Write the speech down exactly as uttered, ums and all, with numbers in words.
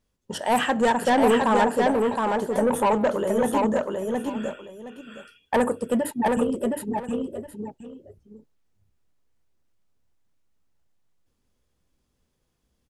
مش اي حد يعرف يعمل اللي انت عملته ده، انت عملته تعمل في مده قليله جدا قليله جدا قليله جدا. انا كنت كده في انا كنت كده في مكان كده في مكان